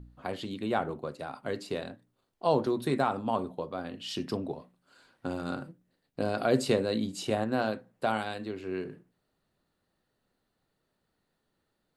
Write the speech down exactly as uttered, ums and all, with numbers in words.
还是一个亚洲国家，而且澳洲最大的贸易伙伴是中国，嗯呃，而且呢，以前呢，当然就是